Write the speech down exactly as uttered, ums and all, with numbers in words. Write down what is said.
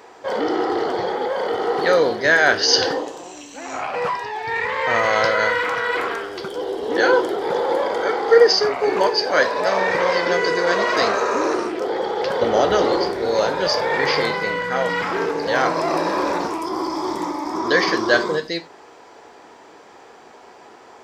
Yo, gas. Uh, yeah, a pretty simple boss fight. No, you don't even have to do anything. The model looks cool. I'm just appreciating how, yeah. There should definitely